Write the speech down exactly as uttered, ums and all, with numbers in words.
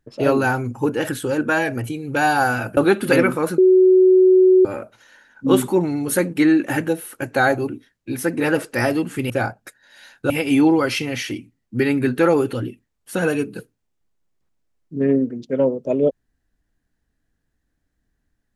يلا يا اسألني. عم خد اخر سؤال بقى متين بقى، لو جبته تقريبا مم. خلاص. مم. اذكر مسجل هدف التعادل اللي سجل هدف التعادل في نهائي نهائي يورو ألفين وعشرين بين انجلترا وايطاليا. سهله جدا. مم. انجلترا وايطاليا.